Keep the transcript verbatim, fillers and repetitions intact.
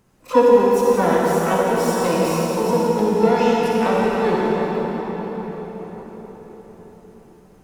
Triplets class of the space was an invariant of the group.